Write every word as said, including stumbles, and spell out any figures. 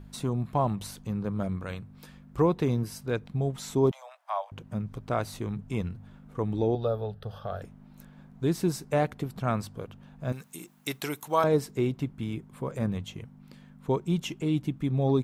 calcium pumps in the membrane, proteins that move sodium out and potassium in from low level to high. This is active transport, and it requires A T P for energy. For each A T P molecule